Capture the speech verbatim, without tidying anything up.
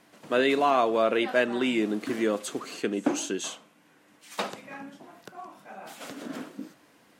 Mae ei law ar ei ben lin yn cuddio twll yn ei drwsus.